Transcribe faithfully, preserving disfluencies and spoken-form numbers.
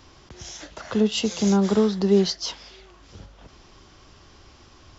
включи киногруз двести